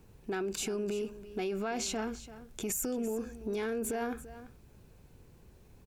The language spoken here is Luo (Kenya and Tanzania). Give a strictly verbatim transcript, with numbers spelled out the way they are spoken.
na Mchumbi, Naivasha, Kisumu, Nyanza,